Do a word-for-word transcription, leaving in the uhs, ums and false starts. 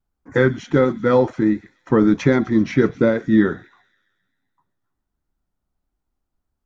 edged out Belfie for the championship that year.